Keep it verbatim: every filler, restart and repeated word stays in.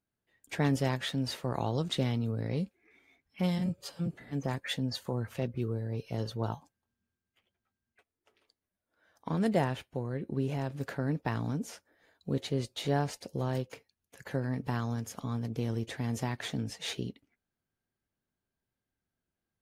transactions for all of January, and some transactions for February as well. On the dashboard, we have the current balance, which is just like the current balance on the daily transactions sheet.